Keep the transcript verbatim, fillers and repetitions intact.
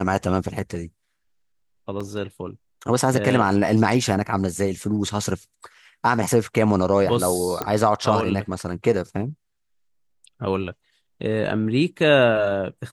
انا معايا تمام في الحته دي. خلاص زي الفل. انا بس عايز اتكلم آه عن المعيشه هناك عامله ازاي، الفلوس هصرف، اعمل حسابي في كام وانا رايح لو بص عايز اقعد شهر هقول هناك لك مثلا كده، فاهم؟ هقول لك آه امريكا